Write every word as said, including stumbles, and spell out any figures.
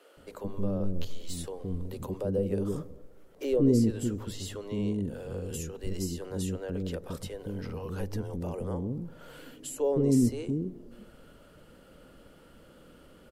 Des combats qui sont des combats d'ailleurs. Et on essaie de se positionner euh, sur des décisions nationales qui appartiennent, je le regrette, mais au Parlement. Soit on essaie